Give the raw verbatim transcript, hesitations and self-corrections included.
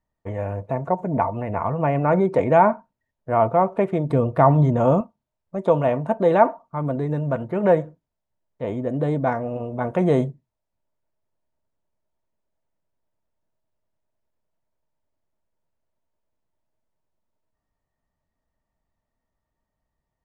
rồi ờ, Tam Cốc Bích Động này nọ lúc nãy em nói với chị đó, rồi có cái phim Trường Công gì nữa. Nói chung là em thích đi lắm, thôi mình đi Ninh Bình trước đi. Chị định đi bằng bằng cái gì?